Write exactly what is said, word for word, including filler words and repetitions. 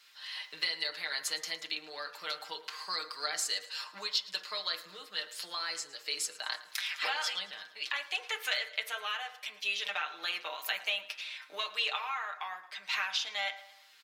than their parents and tend to be more, quote-unquote, progressive, which the pro-life movement flies in the face of that. How well, do you explain that? I think that's a, it's a lot of confusion about labels. I think what we are are compassionate